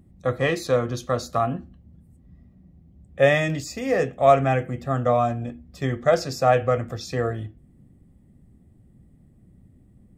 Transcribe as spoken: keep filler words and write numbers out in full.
Okay, so just press done. And you see it automatically turned on to press the side button for Siri.